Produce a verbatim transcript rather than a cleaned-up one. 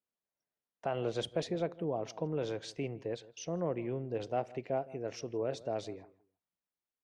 Tant les espècies actuals com les extintes són oriündes d'Àfrica i del sud-oest d'Àsia.